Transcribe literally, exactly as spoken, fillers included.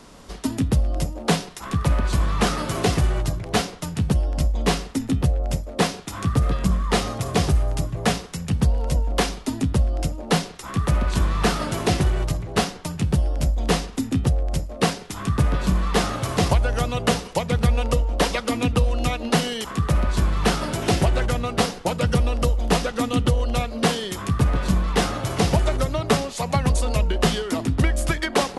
Mix the hip hop